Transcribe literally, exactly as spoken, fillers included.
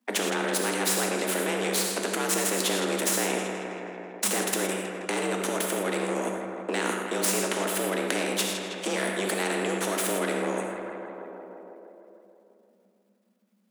Virtual routers might have slightly different menus, but the process is generally the same. Step three. Adding a port forwarding rule. Now, you'll see the port forwarding page. Here, you can add a new port forwarding rule.